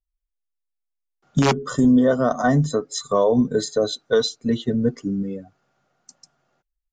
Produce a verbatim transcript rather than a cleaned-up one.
Ihr primärer Einsatzraum ist das östliche Mittelmeer.